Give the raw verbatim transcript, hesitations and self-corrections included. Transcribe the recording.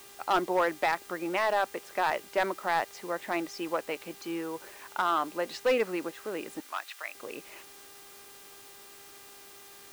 on board back bringing that up. It's got Democrats who are trying to see what they could do um, legislatively, which really isn't much, frankly.